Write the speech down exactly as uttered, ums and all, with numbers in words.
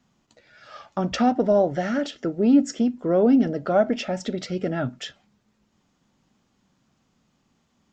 On top of all that, the weeds keep growing and the garbage has to be taken out.